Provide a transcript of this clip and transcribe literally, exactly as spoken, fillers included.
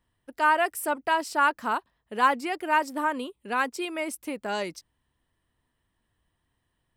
सरकारक सबटा शाखा राज्यक राजधानी राँची मे स्थित अछि।